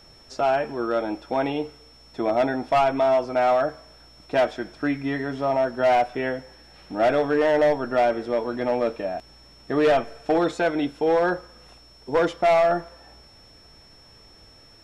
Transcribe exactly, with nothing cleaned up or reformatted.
Side, we're running twenty to one hundred five miles an hour. We've captured three gears on our graph here. And right over here in overdrive is what we're going to look at. Here we have four seventy-four horsepower